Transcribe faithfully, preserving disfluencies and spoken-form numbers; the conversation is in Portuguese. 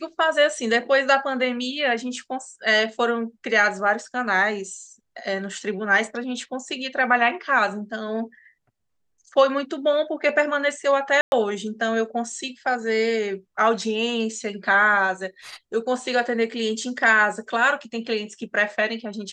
eu fazer assim, depois da pandemia, a gente cons- é, foram criados vários canais é, nos tribunais para a gente conseguir trabalhar em casa. Então, foi muito bom porque permaneceu até hoje. Então, eu consigo fazer audiência em casa, eu consigo atender cliente em casa. Claro que tem clientes que preferem que a gente